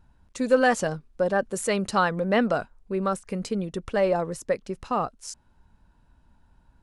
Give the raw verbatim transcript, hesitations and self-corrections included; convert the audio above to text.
To the letter, but at the same time remember, we must continue to play our respective parts.